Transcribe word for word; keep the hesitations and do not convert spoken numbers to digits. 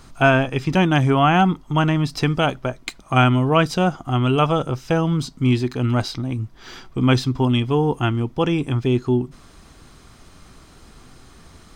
Uh, if you don't know who I am, my name is Tim Birkbeck. I am a writer, I'm a lover of films, music and wrestling, but most importantly of all, I am your body and vehicle